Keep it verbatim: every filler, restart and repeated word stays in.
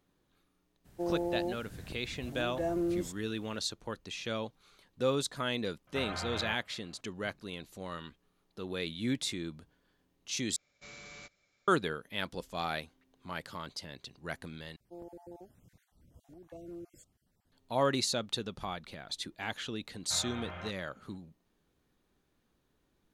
Click that notification bell if you really want to support the show. Those kind of things, those actions directly inform the way YouTube chooses to further amplify my content and recommend. Already sub to the podcast, who actually consume it there, who